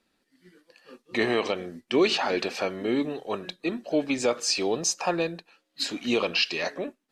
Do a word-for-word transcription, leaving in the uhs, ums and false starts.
Gehören Durchhaltevermögen und Improvisationstalent zu Ihren Stärken?